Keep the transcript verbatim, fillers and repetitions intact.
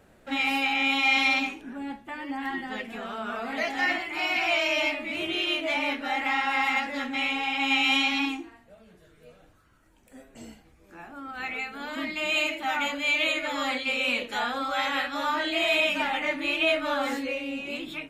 बोले कौआ बोले गड़बड़ बोले